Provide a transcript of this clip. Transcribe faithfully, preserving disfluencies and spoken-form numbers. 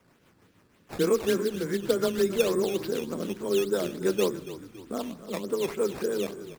שאלות מבין, מבין את האדם להגיע, הוא לא רוצה, הוא אומר, אני כבר יודע, אני גדול. למה? למה אתה לא שואל שאלה?